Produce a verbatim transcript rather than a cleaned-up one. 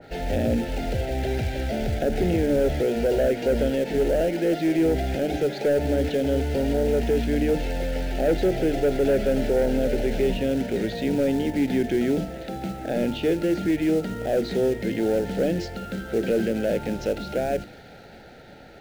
And Happy New Year. Press the like button if you like this video and subscribe my channel for more latest videos. Also press the bell icon for all notification to receive my new video to you, and share this video also to your friends to tell them like and subscribe.